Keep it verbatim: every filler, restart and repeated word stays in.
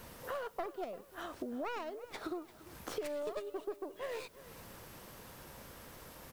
Okay, one, two,